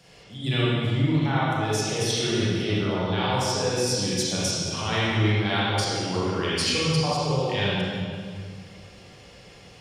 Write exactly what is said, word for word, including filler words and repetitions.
You know, you have this history in behavioral analysis. You had spent some time doing that. Looks like you worked at a great children's hospital. And